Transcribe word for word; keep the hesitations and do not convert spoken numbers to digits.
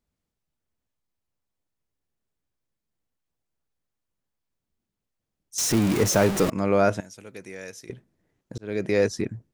Sí, exacto, no lo hacen, eso es lo que te iba a decir. Eso es lo que te iba a decir.